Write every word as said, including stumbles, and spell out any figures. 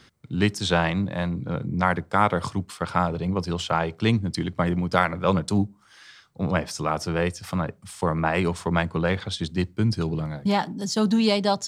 lid te zijn en uh, naar de kadergroepvergadering, wat heel saai klinkt natuurlijk, maar je moet daar wel naartoe om even te laten weten van uh, voor mij of voor mijn collega's is dit punt heel belangrijk. Ja, zo doe jij dat